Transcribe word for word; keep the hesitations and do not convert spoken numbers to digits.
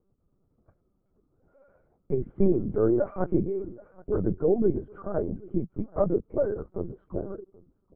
A scene during a hockey game where the goalie is trying to keep the other player from scoring.